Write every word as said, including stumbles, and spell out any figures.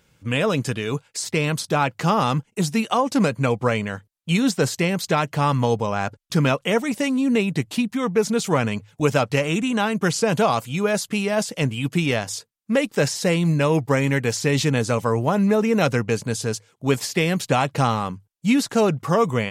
Mailing to do? Stamps dot com is the ultimate no-brainer. Use the Stamps dot com mobile app to mail everything you need to keep your business running with up to eighty-nine percent off U S P S and U P S. Make the same no-brainer decision as over one million other businesses with Stamps dot com. Use code PROGRAM